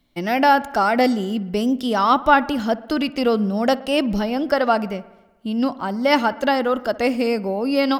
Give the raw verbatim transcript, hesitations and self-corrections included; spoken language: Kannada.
ಕೆನಡಾದ್ ಕಾಡಲ್ಲಿ ಬೆಂಕಿ ಆ ಪಾಟಿ ಹತ್ತುರಿತಿರೋದ್ ನೋಡಕ್ಕೇ ಭಯಂಕರವಾಗಿದೆ. ಇನ್ನು ಅಲ್ಲೇ ಹತ್ರ ಇರೋರ್ ಕತೆ ಹೇಗೋ ಏನೋ!